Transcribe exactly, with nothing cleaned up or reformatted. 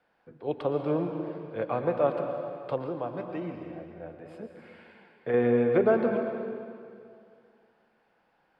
O tanıdığım e, Ahmet artık tanıdığım Ahmet değildi yani neredeyse. E, ve ben de bu